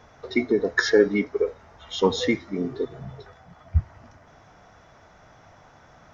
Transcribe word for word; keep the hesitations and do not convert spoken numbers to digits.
Site d'accès libre sur son site internet.